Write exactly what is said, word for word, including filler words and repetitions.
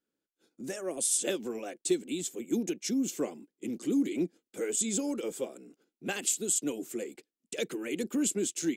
There are several activities for you to choose from, including Percy's Order Fun, Match the Snowflake, Decorate a Christmas Tree,